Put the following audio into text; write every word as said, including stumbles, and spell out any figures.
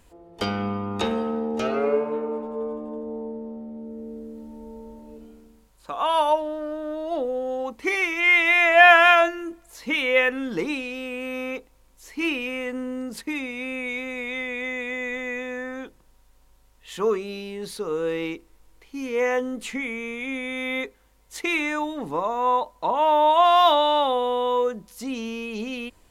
走天千里亲去，岁岁天去秋无际。